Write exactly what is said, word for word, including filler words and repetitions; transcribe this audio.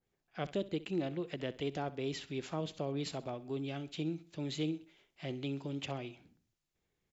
After taking a look at the database we found stories about Goh Yihan Chao Tzee Cheng and Lee Khoon Choy